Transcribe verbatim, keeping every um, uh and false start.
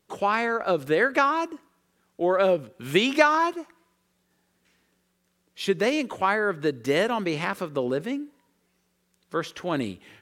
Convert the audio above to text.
choir of their God or of the God? Should they inquire of the dead on behalf of the living? Verse twenty,